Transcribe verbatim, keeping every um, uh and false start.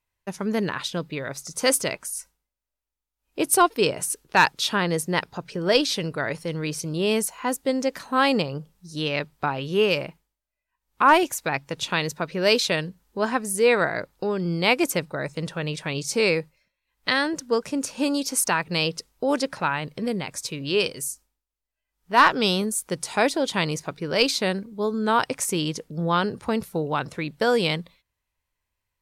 from the National Bureau of Statistics. It's obvious that China's net population growth in recent years has been declining year by year. I expect that China's population will have zero or negative growth in twenty twenty-two and will continue to stagnate or decline in the next two years. That means the total Chinese population will not exceed one point four one three billion,